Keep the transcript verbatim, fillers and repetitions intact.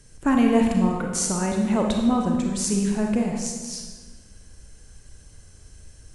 Fanny left Margaret's side and helped her mother to receive her guests.